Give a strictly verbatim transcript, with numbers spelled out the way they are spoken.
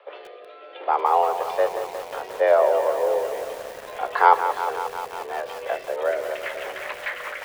by my own statistics, I still overruled accomplishment, and that's, that's a real